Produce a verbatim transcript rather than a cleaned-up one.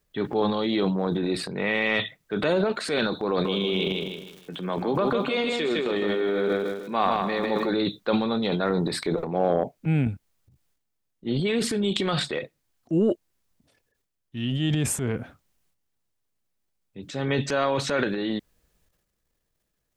旅行のいい思い出ですね。大学生の頃に、まあ、語学研修という、まあ、名目で行ったものにはなるんですけども、うん。イギリスに行きまして、お、イギリス。めちゃめちゃおしゃれでいい